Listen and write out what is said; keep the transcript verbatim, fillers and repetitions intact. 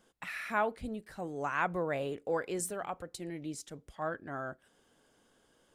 how can you collaborate, or is there opportunities to partner